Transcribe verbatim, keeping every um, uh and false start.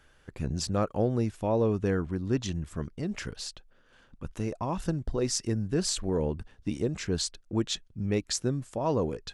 Americans not only follow their religion from interest, but they often place in this world the interest which makes them follow it.